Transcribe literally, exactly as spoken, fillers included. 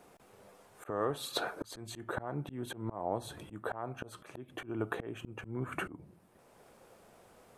First, since you can't use a mouse, you can't just click to the location to move to.